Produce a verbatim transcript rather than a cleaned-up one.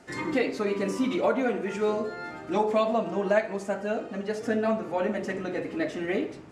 Okay, so you can see the audio and visual, no problem, no lag, no stutter. Let me just turn down the volume and take a look at the connection rate.